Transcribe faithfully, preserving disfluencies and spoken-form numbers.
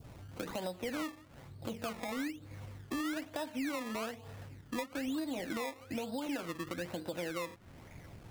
Déjalo querer, que estás ahí y estás viendo lo que viene, lo, lo bueno que te tenés a tu alrededor.